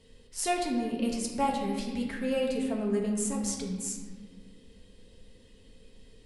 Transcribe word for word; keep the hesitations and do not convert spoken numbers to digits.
Certainly it is better if he be created from a living substance.